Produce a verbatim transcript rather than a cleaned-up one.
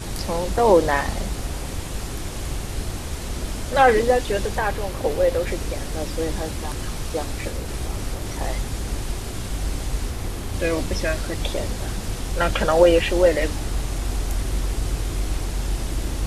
红豆奶，那人家觉得大众口味都是甜的，所以他加糖浆之类的，我猜。对，我不喜欢喝甜的，那可能我也是味蕾